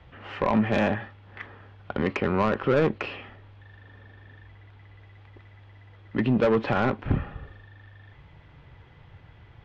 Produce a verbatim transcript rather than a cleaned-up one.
from here, and we can right click, we can double tap,